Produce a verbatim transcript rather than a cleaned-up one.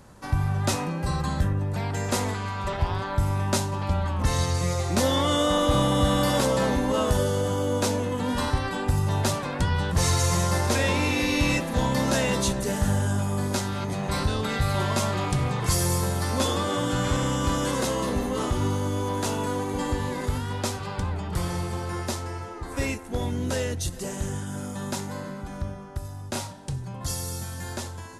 Faith won't let you down.